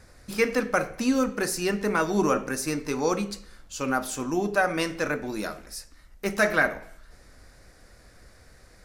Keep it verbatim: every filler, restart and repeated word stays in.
dirigentes del partido del presidente Maduro al presidente Boric son absolutamente repudiables. Está claro.